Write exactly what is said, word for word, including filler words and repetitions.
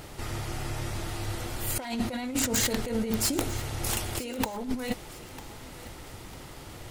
Frying প্যানে আমি সরষের তেল দিচ্ছি। তেল গরম হয়ে